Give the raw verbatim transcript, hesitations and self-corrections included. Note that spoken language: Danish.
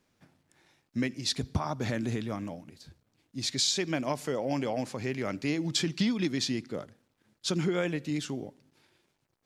Men I skal bare behandle Helligånden ordentligt. I skal simpelthen opføre ordentligt oven for Helligånden. Det er utilgiveligt, hvis I ikke gør det. Sådan hører jeg lidt Jesu ord.